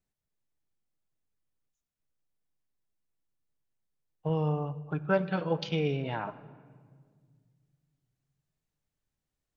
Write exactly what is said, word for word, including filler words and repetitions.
เออเฮ้ยเพื่อนเธอโอเคอ่ะ